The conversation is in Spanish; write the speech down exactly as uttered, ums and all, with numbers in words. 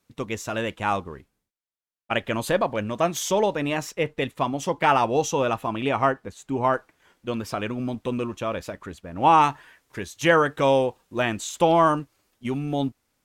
que sale de Calgary. Para el que no sepa, pues no tan solo tenías este, el famoso calabozo de la familia Hart, de Stu Hart, donde salieron un montón de luchadores. O sea, Chris Benoit, Chris Jericho, Lance Storm y un montón